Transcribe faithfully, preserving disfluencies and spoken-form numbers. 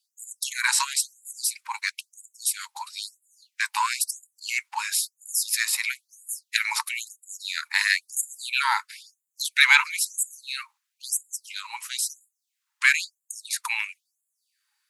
Regreso a eso, decir por qué tu se me acordó de todo esto. Y pues, así decirlo, el músculo eh, y la, los primeros meses yo muy feliz, pero es como